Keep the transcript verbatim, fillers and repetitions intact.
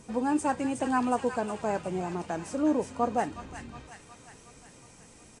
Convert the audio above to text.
Gabungan saat ini tengah melakukan upaya penyelamatan seluruh korban.